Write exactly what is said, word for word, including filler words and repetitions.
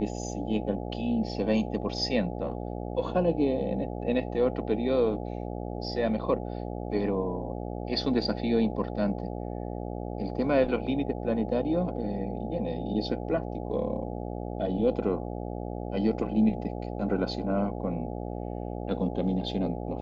se llega al quince, veinte por ciento. Ojalá que en este, en este otro periodo sea mejor, pero es un desafío importante. El tema de los límites planetarios eh, viene, y eso es plástico. Hay otros, hay otros límites que están relacionados con la contaminación atmosférica.